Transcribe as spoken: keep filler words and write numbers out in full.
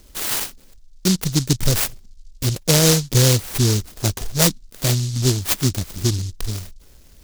into the depression in all their fears that white-fanged wolves eat of human prey.